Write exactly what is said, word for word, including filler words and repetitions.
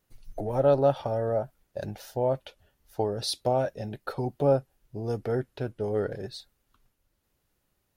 Guadalajara and fought for a spot in Copa Libertadores.